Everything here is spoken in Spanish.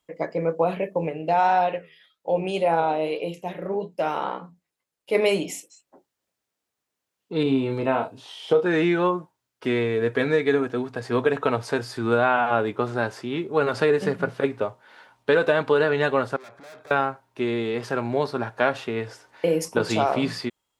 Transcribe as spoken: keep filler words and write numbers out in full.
que me puedas recomendar? O mira, eh, esta ruta, ¿qué me dices? Y mira, yo te digo que depende de qué es lo que te gusta. Si vos querés conocer ciudad y cosas así, Buenos Aires es Ujú. perfecto. Pero también podrás venir a conocer La Plata, que es hermoso, las calles, He los escuchado. edificios.